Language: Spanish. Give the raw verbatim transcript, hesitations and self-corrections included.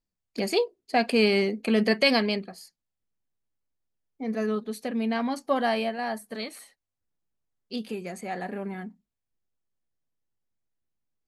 Y así, o sea, que, que lo entretengan mientras. Mientras nosotros terminamos por ahí a las tres y que ya sea la reunión.